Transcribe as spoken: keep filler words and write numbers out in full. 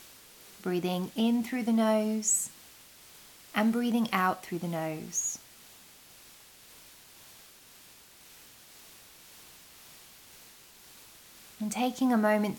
Breathing in through the nose and breathing out through the nose. And taking a moment